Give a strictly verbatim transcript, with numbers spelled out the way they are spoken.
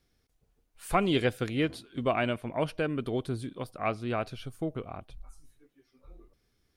Fanny referiert über eine vom Aussterben bedrohte südostasiatische Vogelart.